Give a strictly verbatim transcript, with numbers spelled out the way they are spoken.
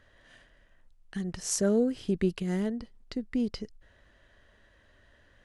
And so he began to beat it.